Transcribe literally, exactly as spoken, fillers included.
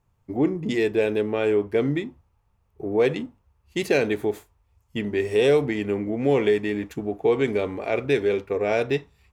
ngundi e dande maayo Gambi waɗi hitande fof yimɓe heewɓe ina ngumo leyɗele tubakoɓe ngam arde weltorade